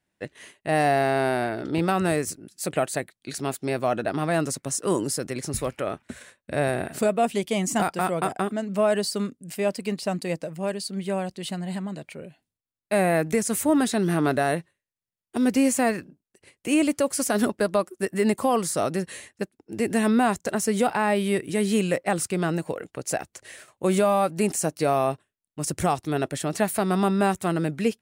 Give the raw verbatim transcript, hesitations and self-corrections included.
Eh, min man har ju såklart säkert liksom haft med vardag där, men han var ändå så pass ung så det är liksom svårt att... Eh... Får jag bara flika in snabbt och ah, fråga, ah, ah. men vad är det som, för jag tycker det är intressant att veta, vad är det som gör att du känner dig hemma där, tror du? Eh, det som får mig känna mig hemma där, ja men det är så här, det är lite också så här, uppe bak, det, det Nicole sa, det, det, det, det här möten, alltså jag är ju, jag gillar, älskar ju människor på ett sätt, och jag, det är inte så att jag måste prata med en person och träffa, men man möter varandra med blick